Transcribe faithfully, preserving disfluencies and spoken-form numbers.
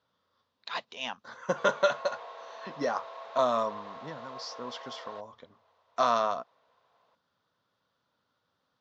God damn. yeah. Um, yeah, that was that was Christopher Walken. Uh,